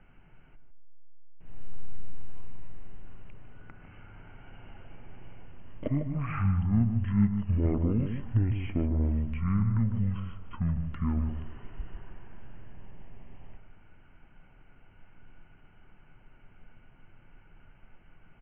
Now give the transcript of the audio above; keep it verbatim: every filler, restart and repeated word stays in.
Как живет Дед Мороз на самом деле в Устюге?